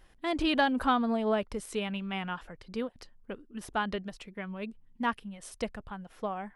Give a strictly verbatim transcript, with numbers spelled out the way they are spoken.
And he'd uncommonly like to see any man offer to do it, responded Mister Grimwig, knocking his stick upon the floor.